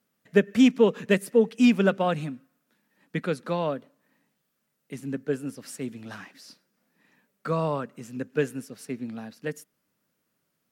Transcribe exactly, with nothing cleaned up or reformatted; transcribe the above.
the people that spoke evil about him, because God is in the business of saving lives. God is in the business of saving lives. Let's